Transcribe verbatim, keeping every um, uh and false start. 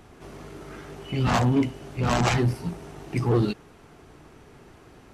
You have, you have eyes, because